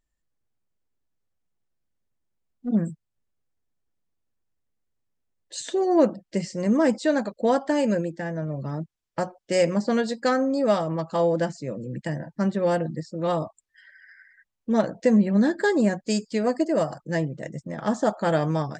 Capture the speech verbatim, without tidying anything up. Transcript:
うん。そうですね。まあ一応なんかコアタイムみたいなのがあって、まあその時間にはまあ顔を出すようにみたいな感じはあるんですが、まあでも夜中にやっていいっていうわけではないみたいですね。朝からまあ